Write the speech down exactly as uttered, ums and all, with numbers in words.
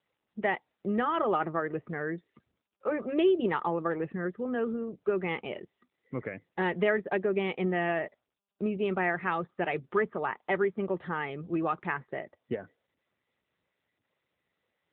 that not a lot of our listeners, or maybe not all of our listeners, will know who Gauguin is. Okay. Uh, there's a Gauguin in the museum by our house that I bristle at every single time we walk past it. Yeah.